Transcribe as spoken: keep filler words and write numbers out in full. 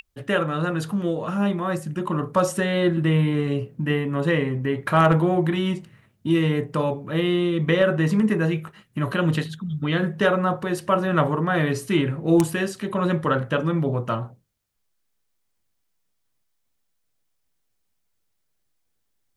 alterna, o sea, no es como, ay, me voy a vestir de color pastel, de, de no sé, de cargo gris y de top eh, verde, ¿sí me entiendes? Así, sino que la muchacha es como muy alterna, pues, parte de la forma de vestir. ¿O ustedes qué conocen por alterno en Bogotá?